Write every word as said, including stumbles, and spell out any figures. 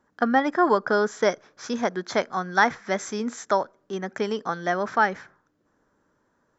a medical worker said she had to check on live vaccines stored in a clinic on level five